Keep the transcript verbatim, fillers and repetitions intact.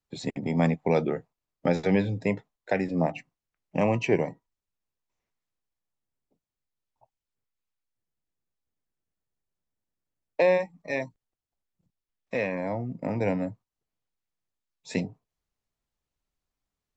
Eu sei, bem manipulador. Mas ao mesmo tempo carismático. É um anti-herói. É, é, é, é um, é um drama. Sim.